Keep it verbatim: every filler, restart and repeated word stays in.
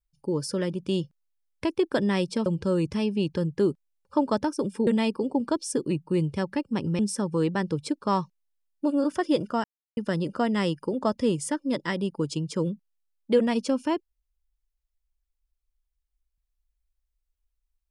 của Solidity. Cách tiếp cận này cho đồng thời thay vì tuần tự, không có tác dụng phụ. Điều này cũng cung cấp sự ủy quyền theo cách mạnh mẽ so với ban tổ chức coin. Ngôn ngữ phát hiện coin và những coin này cũng có thể xác nhận i đê của chính chúng. Điều này cho phép